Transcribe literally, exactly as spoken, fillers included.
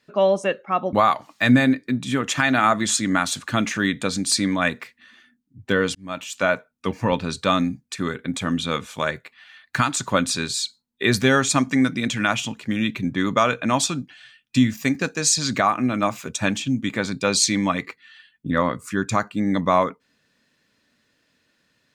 goals that probably... Wow. And then, you know, China, obviously a massive country, it doesn't seem like there's much that the world has done to it in terms of like consequences. Is there something that the international community can do about it? And also, do you think that this has gotten enough attention? Because it does seem like, you know, if you're talking about